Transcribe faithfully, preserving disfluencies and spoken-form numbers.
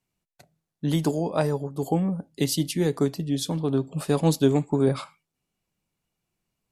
L'hydroaérodrome est situé à côté du centre de conférences de Vancouver.